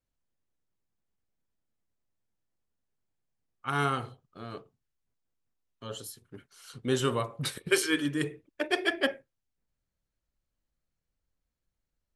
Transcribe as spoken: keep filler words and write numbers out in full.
Ah, ah, ah, je sais plus. Mais je vois. J'ai l'idée.